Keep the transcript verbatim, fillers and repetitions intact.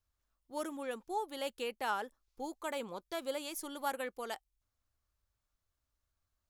ஒரு முழம் பூ விலை கேட்டால் பூக்கடை மொத்த விலையை சொல்லுவார்கள் போல.